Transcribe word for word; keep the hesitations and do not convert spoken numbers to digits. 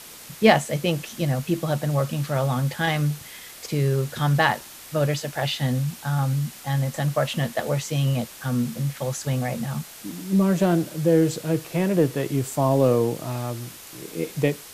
yes, I think, you know, people have been working for a long time to combat voter suppression, um, and it's unfortunate that we're seeing it um, in full swing right now. Marjan, there's a candidate that you follow um, that